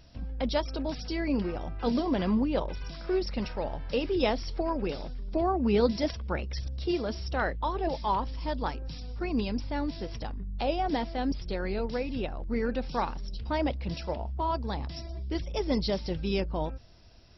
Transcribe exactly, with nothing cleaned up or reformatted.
adjustable steering wheel, aluminum wheels, cruise control, A B S four-wheel, four-wheel disc brakes, keyless start, auto-off headlights, premium sound system, A M F M stereo radio, rear defrost, climate control, fog lamps. This isn't just a vehicle,